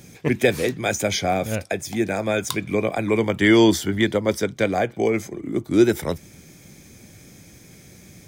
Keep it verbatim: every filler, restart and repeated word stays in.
mit der Weltmeisterschaft, ja. als wir damals mit Lotto, an Lothar Matthäus, wenn wir damals der, der Leitwolf und oh, der Franz